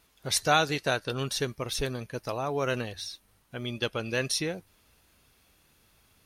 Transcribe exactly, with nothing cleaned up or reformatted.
Està editat en un cent per cent en català o aranès, amb independència